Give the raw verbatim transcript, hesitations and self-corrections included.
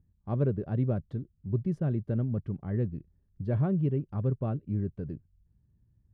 அவரது அறிவாற்றல், புத்திசாலித்தனம் மற்றும் அழகு ஜஹாங்கீரை அவர்பால் இழுத்தது.